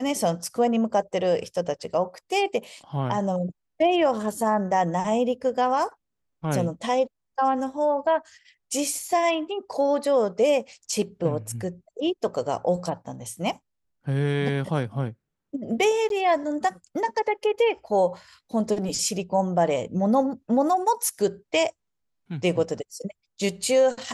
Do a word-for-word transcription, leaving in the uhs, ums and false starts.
ね、その机に向かってる人たちが多くて、で、はい。あの、ベイを挟んだ内陸側、はい。その大陸側の方が、実際に工場でチップを作っうんたりとかが多かったんですね。うん。へえ、はいはい。ベイエリアの中だけで、こう、本当にシリコンバレー、もの、ものも作ってっていうこうんうん。とですね。受注